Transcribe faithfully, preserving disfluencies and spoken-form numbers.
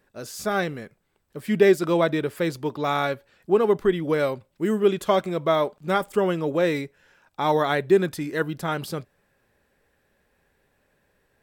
assignment. A few days ago, I did a Facebook Live. It went over pretty well. We were really talking about not throwing away our identity every time something